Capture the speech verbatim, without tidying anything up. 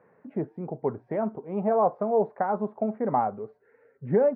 vinte e cinco por cento em relação aos casos confirmados. Diante